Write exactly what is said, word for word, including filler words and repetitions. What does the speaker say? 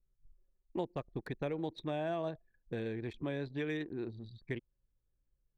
No tak tu kytaru moc ne, ale když jsme jezdili s